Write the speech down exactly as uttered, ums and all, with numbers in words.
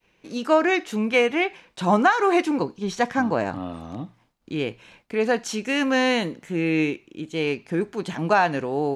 이거를 중계를 전화로 해준 거기 시작한 거예요. 아. 예. 그래서 지금은 그 이제 교육부 장관으로